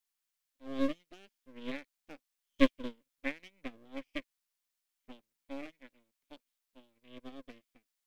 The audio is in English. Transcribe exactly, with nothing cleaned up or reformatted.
Leaders reacted swiftly, banning the warship from calling at our ports or naval bases.